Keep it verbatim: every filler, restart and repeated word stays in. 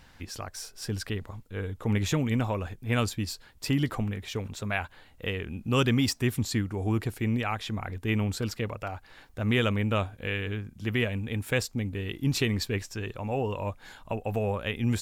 slags selskaber. Øh, kommunikation indeholder henholdsvis telekommunikation, som er øh, noget af det mest defensive, du overhovedet kan finde i aktiemarkedet. Det er nogle selskaber, der, der mere eller mindre øh, leverer en, en fast mængde indtjeningsvækst øh, om året, og, og, og hvor